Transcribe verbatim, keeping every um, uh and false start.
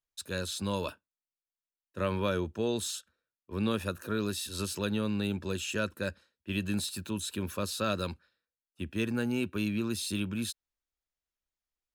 пускай снова. Трамвай уполз, вновь открылась заслоненная им площадка перед институтским фасадом. Теперь на ней появилась серебристая